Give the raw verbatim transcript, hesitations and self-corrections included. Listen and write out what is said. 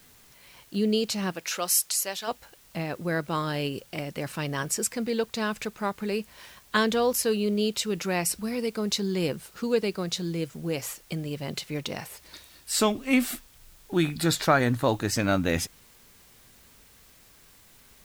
You need to have a trust set up uh, whereby uh, their finances can be looked after properly. And also you need to address where are they going to live? Who are they going to live with in the event of your death? So if we just try and focus in on this,